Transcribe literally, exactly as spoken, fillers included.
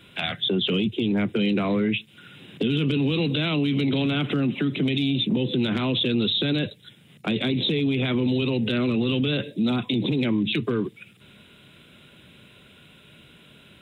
taxes, so eighteen point five billion dollars. Those have been whittled down. We've been going after them through committees, both in the House and the Senate. I, I'd say we have them whittled down a little bit, not anything I'm super